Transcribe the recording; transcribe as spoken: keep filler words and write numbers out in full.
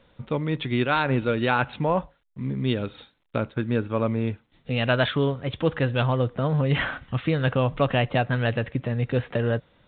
Nem tudom, mi csak így ránézel, hogy játszma, mi, mi az? Tehát, hogy mi ez valami... Igen, ráadásul egy podcastben hallottam, hogy a filmnek a plakátját nem lehetett kitenni közterület.